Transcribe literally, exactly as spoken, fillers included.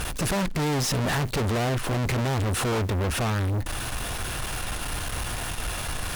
The fact is, in active life one cannot afford to refine.